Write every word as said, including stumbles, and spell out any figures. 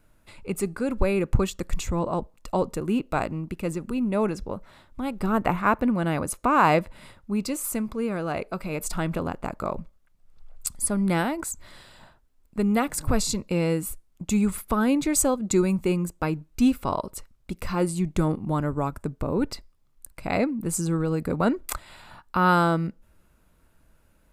It's a good way to push the Control Alt, Alt Delete button, because if we notice, well, my God, that happened when I was five, we just simply are like, okay, it's time to let that go. So next, the next question is, do you find yourself doing things by default because you don't want to rock the boat? Okay, this is a really good one. Um,